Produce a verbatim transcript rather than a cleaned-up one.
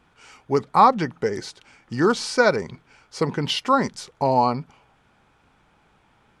With object-based, you're setting some constraints on